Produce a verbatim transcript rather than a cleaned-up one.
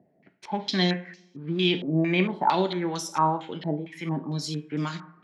Technik, wie nehme ich Audios auf und unterlege sie mit Musik, wie mache ich